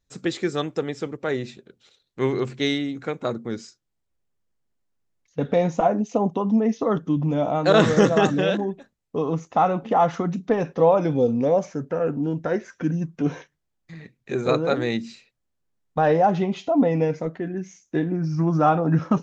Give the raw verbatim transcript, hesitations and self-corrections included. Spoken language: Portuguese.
pesquisando também sobre o país. Eu, eu fiquei encantado com isso. Você pensar, eles são todos meio sortudos, né? A Noruega lá mesmo, o- os caras, o que achou de petróleo, mano. Nossa, tá, não tá escrito. Exatamente. Mas aí a gente também, né? Só que eles, eles usaram de uma